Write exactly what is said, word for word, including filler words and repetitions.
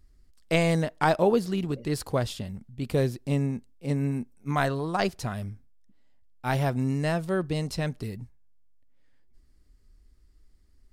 And I always lead with this question because in in my lifetime, I have never been tempted